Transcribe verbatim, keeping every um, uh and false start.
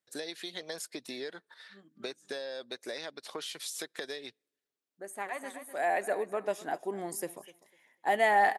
تلاقي فيه ناس كتير بت بتلاقيها بتخش في السكة دي. بس عايزه اشوف عايزه اقول برضه عشان اكون منصفه، انا